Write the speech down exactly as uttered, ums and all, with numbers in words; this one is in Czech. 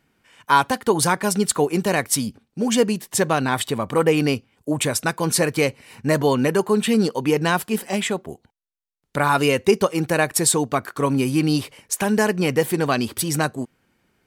A tak tou zákaznickou interakcí může být třeba návštěva prodejny, účast na koncertě nebo nedokončení objednávky v e-shopu. Právě tyto interakce jsou pak kromě jiných standardně definovaných příznaků